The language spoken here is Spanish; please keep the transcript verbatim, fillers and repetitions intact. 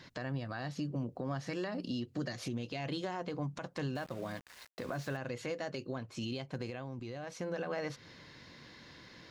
estar a mi mamá así como cómo hacerla y puta, si me queda rica te comparto el dato, weón. Te paso la receta, te, weón, si quería hasta te grabo un video haciendo la weá de...